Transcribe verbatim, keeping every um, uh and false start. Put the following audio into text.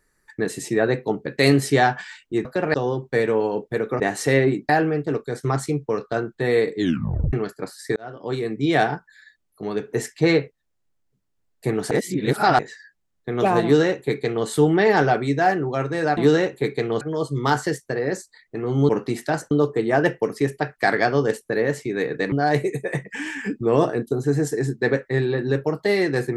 necesidad de competencia y de todo, pero, pero creo que de hacer realmente lo que es más importante en nuestra sociedad hoy en día, como de, es que, que nos ayude, que nos claro. ayude, que, que nos sume a la vida en lugar de dar ayude, que, que nos demos más estrés en un deportista, que ya de por sí está cargado de estrés y de, de ¿no? Entonces es, es, de, el, el deporte desde